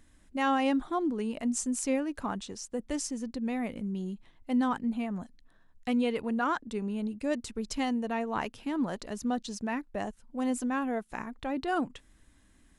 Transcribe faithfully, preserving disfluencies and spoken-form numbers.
Now I am humbly and sincerely conscious that this is a demerit in me, and not in Hamlet. And yet it would not do me any good to pretend that I like Hamlet as much as Macbeth, when as a matter of fact I don't.